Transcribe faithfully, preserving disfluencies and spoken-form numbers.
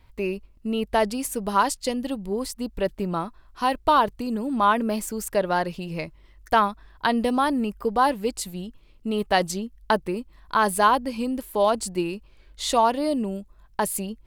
ਤੇ ਨੇਤਾਜੀ ਸੁਭਾਸ਼ ਚੰਦਰ ਬੋਸ ਦੀ ਪ੍ਰਤਿਮਾ ਹਰ ਭਾਰਤੀ ਨੂੰ ਮਾਣ ਮਹਿਸੂਸ ਕਰਵਾ ਰਹੀ ਹੈ, ਤਾਂ ਅੰਡਮਾਨ ਨਿਕੋਬਾਰ ਵਿੱਚ ਵੀ ਨੇਤਾਜੀ ਅਤੇ ਆਜ਼ਾਦ ਹਿੰਦ ਫੌਜ ਦੇ ਸ਼ੌਰਯ ਨੂੰ ਅਸੀਂ